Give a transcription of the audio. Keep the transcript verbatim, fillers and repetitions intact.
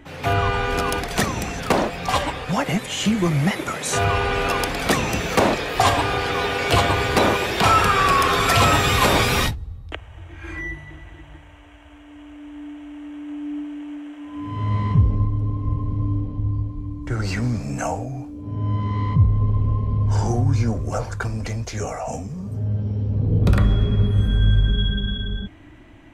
What if she remembers? Do you know who you welcomed into your home?